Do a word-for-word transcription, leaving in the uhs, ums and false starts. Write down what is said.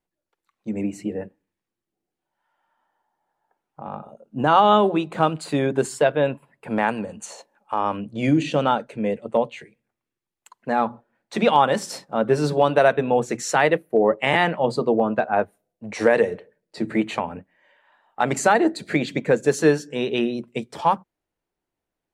You may be seated. Uh, now we come to the seventh commandment. Um, you shall not commit adultery. Now, to be honest, uh, this is one that I've been most excited for and also the one that I've dreaded to preach on. I'm excited to preach because this is a, a, a topic